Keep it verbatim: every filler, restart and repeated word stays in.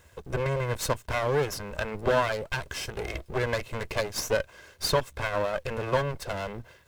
the meaning of soft power is, and, and why actually we're making the case that soft power in the long term